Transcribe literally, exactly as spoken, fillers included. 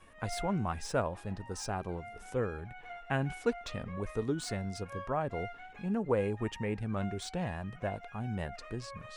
I swung myself into the saddle of the third, and flicked him with the loose ends of the bridle in a way which made him understand that I meant business.